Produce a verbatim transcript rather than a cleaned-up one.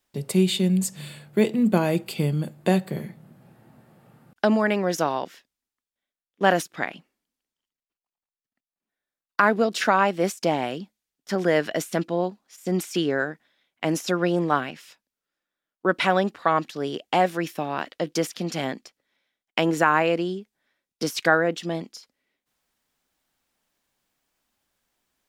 Meditations written by Kim Becker. A morning resolve. Let us pray. I will try this day to live a simple, sincere, and serene life, repelling promptly every thought of discontent, anxiety, discouragement,